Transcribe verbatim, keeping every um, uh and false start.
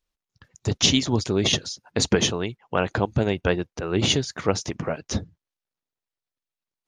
The cheese was delicious, especially when accompanied by the delicious crusty bread.